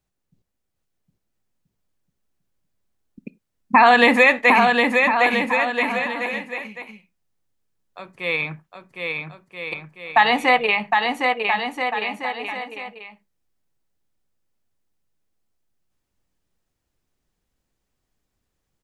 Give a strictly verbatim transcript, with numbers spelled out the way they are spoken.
Adolescente, adolescente, adolescente, adolescente. Ok, ok, ok, ok. Tal en serie, tal en serie, tal en serie, tal en serie, tal en serie.